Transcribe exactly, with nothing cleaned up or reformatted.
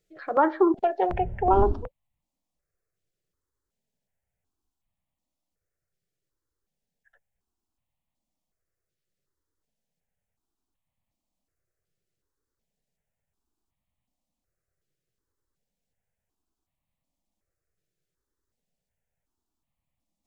খাবার সম্পর্কে আমাকে একটু বলো তো।